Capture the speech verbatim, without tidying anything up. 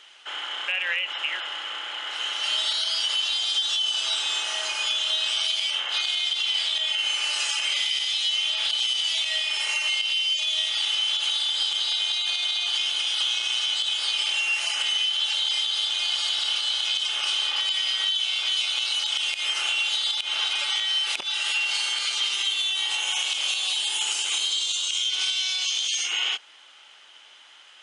Better edge here.